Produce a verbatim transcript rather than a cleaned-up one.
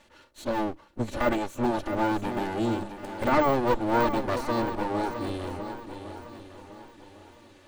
So we try to influence the world that they're in. And I don't want the world that my son is going to live in.